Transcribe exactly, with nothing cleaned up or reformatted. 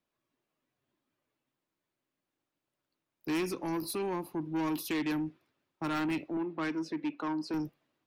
There is also a football stadium, Harane, owned by the city council.